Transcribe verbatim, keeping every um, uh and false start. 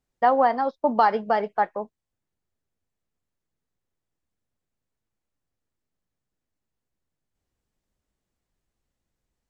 क्या हुआ है ना, उसको बारीक बारीक काटो।